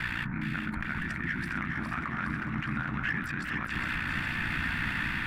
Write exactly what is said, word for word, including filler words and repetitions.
najlepšiu stránku, ako nájsť tomu čo najlepšie cestovať.